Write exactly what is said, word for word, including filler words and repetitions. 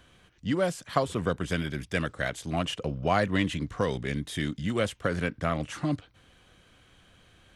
U S House of Representatives Democrats launched a wide-ranging probe into U S President Donald Trump